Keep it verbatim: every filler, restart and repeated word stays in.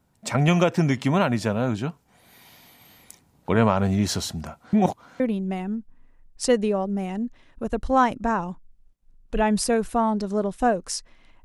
작년 같은 느낌은 아니잖아요, 그죠? 올해 많은 일이 있었습니다. ma'am, said the old man with a polite bow. But I'm so fond of little folks,